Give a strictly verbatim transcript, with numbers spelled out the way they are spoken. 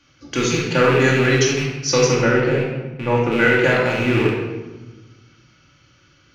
to the Caribbean region, South America, North America and Europe.